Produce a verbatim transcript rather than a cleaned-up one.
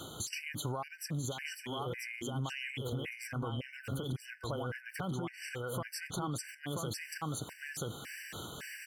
number one player country Thomas Thomas